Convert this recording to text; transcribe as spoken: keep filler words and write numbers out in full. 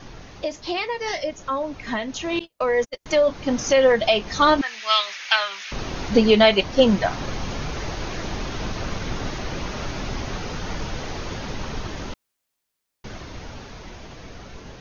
Is Canada its own country, or is it still considered a commonwealth of the United Kingdom?